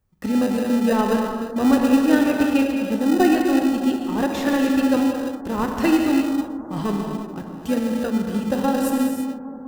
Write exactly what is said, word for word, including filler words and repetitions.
अग्रिमदिनं यावत् मम रेल्यानटिकेट् विलम्बयतु इति आरक्षणलिपिकं प्रार्थयितुम् अहम् अत्यन्तं भीतः अस्मि।